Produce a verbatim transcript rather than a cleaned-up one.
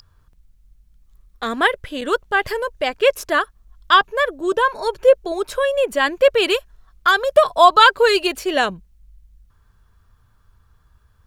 আমার ফেরত পাঠানো প্যাকেজটা আপনার গুদাম অবধি পৌঁছয়নি জানতে পেরে আমি তো অবাক হয়ে গেছিলাম!